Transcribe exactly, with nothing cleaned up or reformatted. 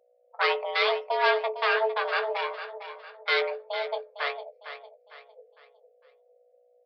Quite nicely on the tongue from under, anesthetic bite.